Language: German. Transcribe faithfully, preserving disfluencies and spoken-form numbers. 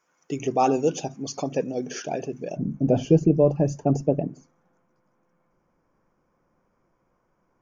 Die globale Wirtschaft muss komplett neu gestaltet werden, und das Schlüsselwort heißt Transparenz.